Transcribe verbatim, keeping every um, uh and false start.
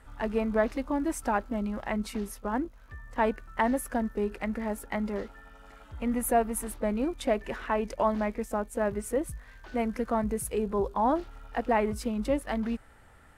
Again, right click on the Start menu and choose Run. Type msconfig and press Enter. In the Services menu, check Hide all Microsoft services, then click on Disable all, apply the changes and re